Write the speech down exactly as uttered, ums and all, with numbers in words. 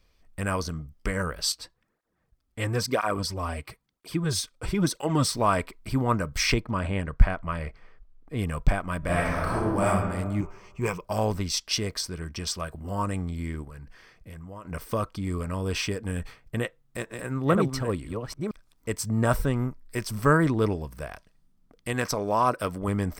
and I was embarrassed. And this guy was like, he was, he was almost like he wanted to shake my hand or pat my, you know, pat my back. Oh, wow, man, you, you have all these chicks that are just like wanting you and, and wanting to fuck you and all this shit. And, and, it, and, and let me tell you, it's nothing, it's very little of that. And it's a lot of women